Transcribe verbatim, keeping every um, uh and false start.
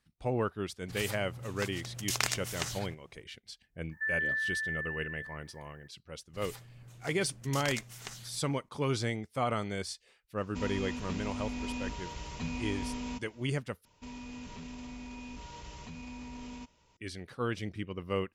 poll workers, then they have a ready excuse to shut down polling locations. And that yeah. is just another way to make lines long and suppress the vote. I guess my somewhat closing thought on this for everybody, like from a mental health perspective, is that we have to is encouraging people to vote